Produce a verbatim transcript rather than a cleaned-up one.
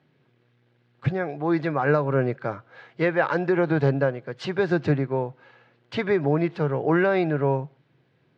그냥 모이지 말라고 그러니까 예배 안 드려도 된다니까 집에서 드리고 티비 모니터로 온라인으로